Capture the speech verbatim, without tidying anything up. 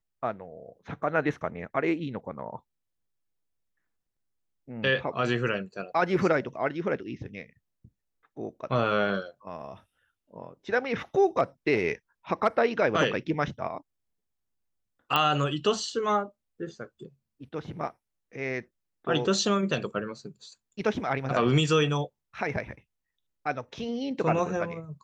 あの、魚ですかね。あれいいのかな。うん、え、アジフライみたいな。アジフライとか、アジフライとかいいですよね。福岡とか。はい、ああ。ちなみに福岡って、博多以外はどっか行きました？はい、あの、糸島でしたっけ？糸島。えー、っと。あれ、糸島みたいなとこありませんでした？糸島あります。なんか海沿いの。はいはいはい。あの、金印とかの辺はなんか。